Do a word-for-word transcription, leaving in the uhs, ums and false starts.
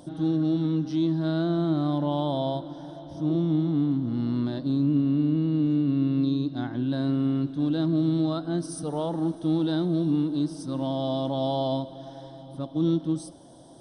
جهارا ثم إني أعلنت لهم وأسررت لهم إسرارا فقلت